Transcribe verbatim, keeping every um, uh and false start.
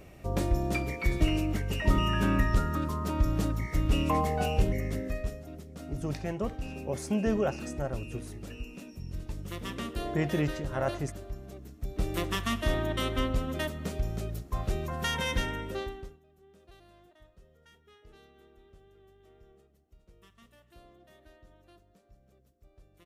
Үзүүлэхийн дунд усан дээгүүр алхаснараа үзүүлсэн байна. Петрич хараад хэлсэн.